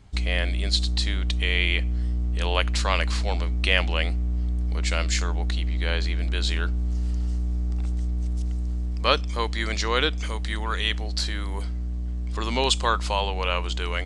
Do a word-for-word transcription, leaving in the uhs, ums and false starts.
can institute a electronic form of gambling, which I'm sure will keep you guys even busier. But hope you enjoyed it. Hope you were able to, for the most part, follow what I was doing.